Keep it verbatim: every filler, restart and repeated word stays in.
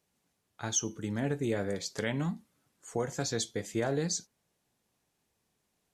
A su primer día de estreno, Fuerzas Especiales